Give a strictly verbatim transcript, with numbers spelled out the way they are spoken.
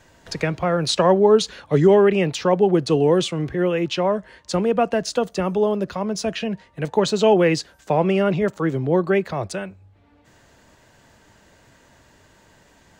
Empire and Star Wars? Are you already in trouble with Dolores from Imperial H R? Tell me about that stuff down below in the comment section. And of course, as always, follow me on here for even more great content.